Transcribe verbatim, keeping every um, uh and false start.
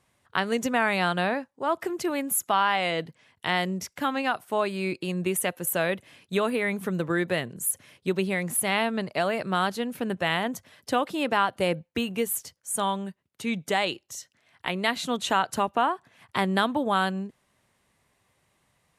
I'm Linda Mariano. Welcome to Inspired. And coming up for you in this episode, you're hearing from the Rubens. You'll be hearing Sam and Elliot Margin from the band talking about their biggest song to date, a national chart topper and number one.